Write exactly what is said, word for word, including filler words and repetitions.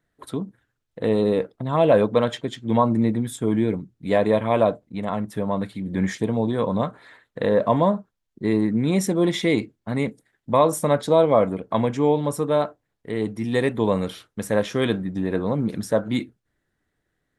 yoktu. Ee, hani hala yok. Ben açık açık Duman dinlediğimi söylüyorum. Yer yer hala yine aynı Teoman'daki gibi dönüşlerim oluyor ona. Ee, ama e, niyeyse böyle şey hani bazı sanatçılar vardır. Amacı o olmasa da e, dillere dolanır. Mesela şöyle dillere dolanır. Mesela bir